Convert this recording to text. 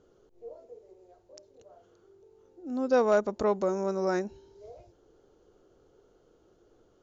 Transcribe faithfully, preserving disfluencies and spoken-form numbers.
ну давай попробуем в онлайн